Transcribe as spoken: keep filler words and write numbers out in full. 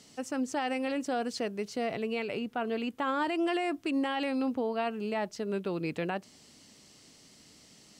സംസാരങ്ങളിൽ sir ശ്രദ്ധിച്ച് അല്ലെങ്കിൽ ഈ പറഞ്ഞ പോലെ ഈ താരങ്ങളെ പിന്നാലെ ഒന്നും പോകാറില്ല അച്ഛന് തോന്നിയിട്ടുണ്ട്?